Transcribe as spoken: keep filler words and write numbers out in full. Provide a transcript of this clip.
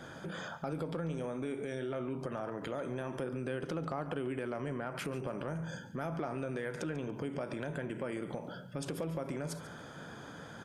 அதுக்கப்புறம் நீங்கள் வந்து எல்லாம் லூட் பண்ண ஆரம்பிக்கலாம். நான் இப்போ இந்த இடத்துல காட்டுற வீடு எல்லாமே மேப் ஷோன் பண்ணுறேன். மேப்பில் அந்தந்த இடத்துல நீங்கள் போய் பார்த்தீங்கன்னா கண்டிப்பாக இருக்கும். ஃபர்ஸ்ட் ஆஃப் ஆல் பார்த்தீங்கன்னா